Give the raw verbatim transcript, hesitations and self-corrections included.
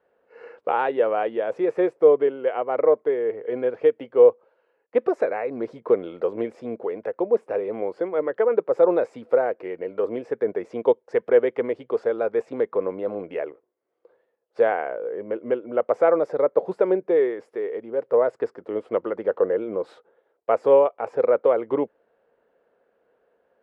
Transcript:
Vaya, vaya, así es esto del abarrote energético. ¿Qué pasará en México en el dos mil cincuenta? ¿Cómo estaremos? Me acaban de pasar una cifra que en el dos mil setenta y cinco se prevé que México sea la décima economía mundial. O sea, me, me la pasaron hace rato. Justamente este Heriberto Vázquez, que tuvimos una plática con él, nos pasó hace rato al grupo.